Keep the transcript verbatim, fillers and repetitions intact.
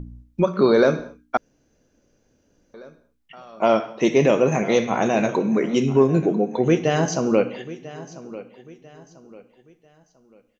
mắc cười lắm. Ờ, thì cái đợt đó thằng em Hải là nó cũng bị dính vướng cái vụ một Covid đó, xong rồi